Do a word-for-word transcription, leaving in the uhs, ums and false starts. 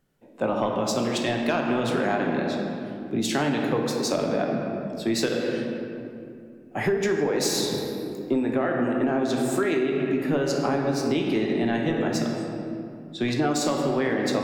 That'll help us understand God knows where Adam is, but he's trying to coax this out of Adam. So he said, I heard your voice in the garden, and I was afraid because I was naked and I hid myself. So he's now self-aware and self